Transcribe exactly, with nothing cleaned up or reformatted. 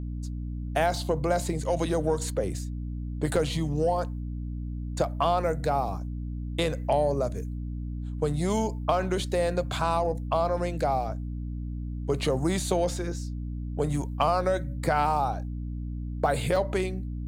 Ask for blessings over your workspace because you want to honor God in all of it. When you understand the power of honoring God with your resources, when you honor God by helping